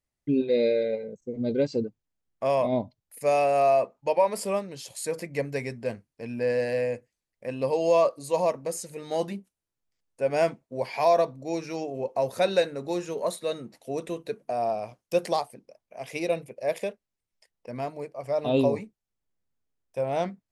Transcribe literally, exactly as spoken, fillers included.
في ال- في المدرسة ده. اه. اه. فبابا مثلا من الشخصيات الجامدة جدا اللي اللي هو ظهر بس في الماضي، تمام، وحارب جوجو، او خلى ان جوجو اصلا قوته تبقى تطلع في ال- اخيرا في الاخر، تمام، ويبقى فعلا ايوه. قوي، تمام.